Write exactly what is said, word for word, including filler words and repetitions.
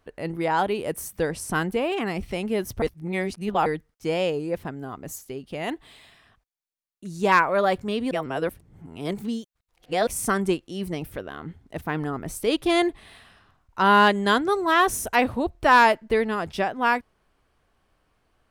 in reality, it's their Sunday, and I think it's New Year's Eve day, if I'm not mistaken. Yeah, or like maybe a mother and we get like Sunday evening for them, if I'm not mistaken. Uh, nonetheless, I hope that they're not jet lagged.